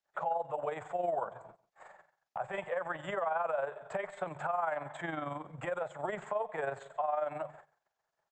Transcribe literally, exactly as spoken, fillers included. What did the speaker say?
called The Way Forward. I think every year I ought to take some time to get us refocused on